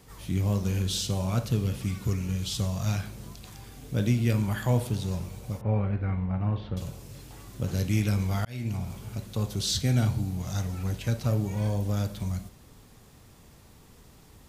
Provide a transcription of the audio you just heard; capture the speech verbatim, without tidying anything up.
في هذه الساعة وفي كل ساعة وليا وحافظا وقائدا وناصرا ودليلا وعينا حتى تسكنه أرضك طوعا وتمكنا